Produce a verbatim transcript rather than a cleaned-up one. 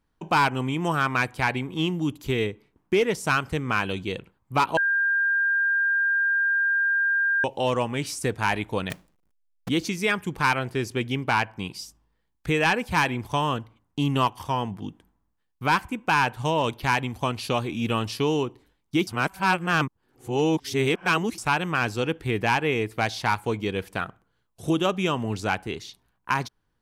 برنامه محمد کریم این بود که بره سمت ملایر و با آرامش سپری کنه. یه چیزی هم تو پرانتز بگیم بد نیست. پدر کریم خان ایناق خان بود. وقتی بعدها کریم خان شاه ایران شد، یک مطفرنم فوق شهب نموش سر مزار پدرت و شفا گرفتم. خدا بیامرزتش. عجب